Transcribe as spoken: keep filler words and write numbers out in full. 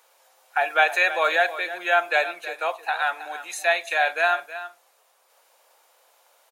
البته باید بگویم در این کتاب تعمدی سعی کردم